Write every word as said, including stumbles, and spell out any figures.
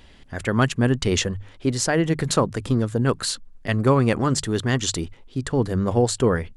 After much meditation, he decided to consult the King of the Knooks, and going at once to His Majesty, he told him the whole story.